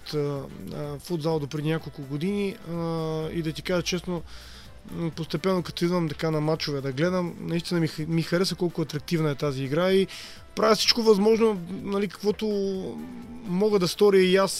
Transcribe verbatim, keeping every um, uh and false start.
футзал до преди няколко години а, и да ти кажа честно, постепенно като идвам така на мачове да гледам, наистина ми, ми хареса колко атрактивна е тази игра и правя всичко възможно, нали, каквото мога да сторя и аз